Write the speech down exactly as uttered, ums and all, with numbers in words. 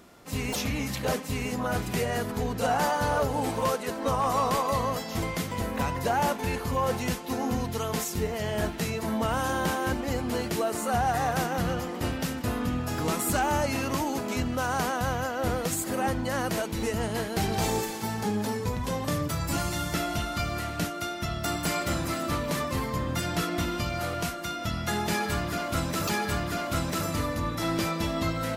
Течить хотим ответ, куда уходит ночь, когда приходит утром свет и мамины глаза. Глаза и руки нас хранят от бед.